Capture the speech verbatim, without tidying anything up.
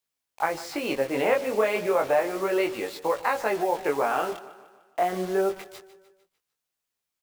I see that in every way you are very religious, for as I walked around and looked